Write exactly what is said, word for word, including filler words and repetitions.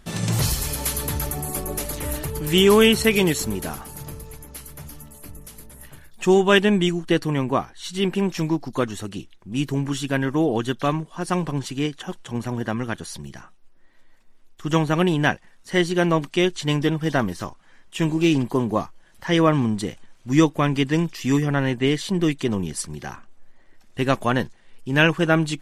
브이오에이 세계뉴스입니다. 조 바이든 미국 대통령과 시진핑 중국 국가주석이 미 동부 시간으로 어젯밤 화상 방식의 첫 정상회담을 가졌습니다. 두 정상은 이날 세 시간 넘게 진행된 회담에서 중국의 인권과 타이완 문제, 무역관계 등 주요 현안에 대해 심도 있게 논의했습니다. 백악관은 이날 회담 직후